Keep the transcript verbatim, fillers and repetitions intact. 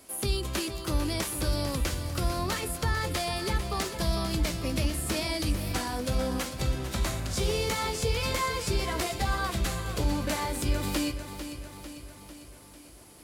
Assim que começou, com a espada ele apontou, independência ele falou. Gira, gira, gira ao redor, o Brasil fica.